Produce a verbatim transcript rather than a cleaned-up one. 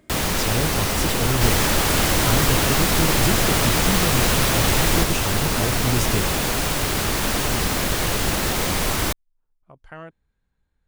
zweiundachtzig Euro. Alle Produkte sind auf die übersichtlich auf Videobeschreibung aufgelistet. Apparent